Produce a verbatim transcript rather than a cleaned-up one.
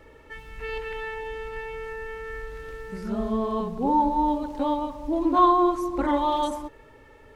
Забота у нас проста.